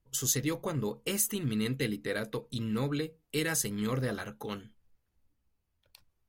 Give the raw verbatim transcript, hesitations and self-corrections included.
sucedió cuando este inminente literato y noble era señor de Alarcón.